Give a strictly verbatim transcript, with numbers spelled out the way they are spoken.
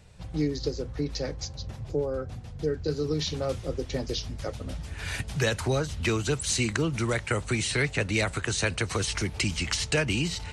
used as a pretext for their dissolution of, of the transition government. That was Joseph Siegel, Director of Research at the Africa Center for Strategic Studies.